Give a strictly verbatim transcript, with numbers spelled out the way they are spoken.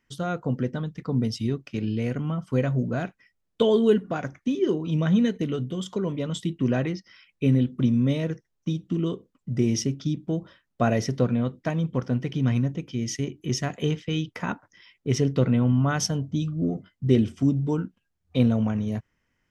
estaba completamente convencido que Lerma fuera a jugar todo el partido. Imagínate los dos colombianos titulares en el primer título de ese equipo para ese torneo tan importante, que imagínate que ese, esa F A Cup es el torneo más antiguo del fútbol en la humanidad.